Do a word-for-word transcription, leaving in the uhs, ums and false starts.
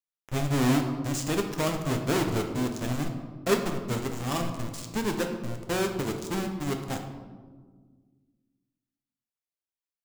Kangaroo, instead of trying to avoid her fierce enemy, opened both its arms and stood as if prepared for the two to attack.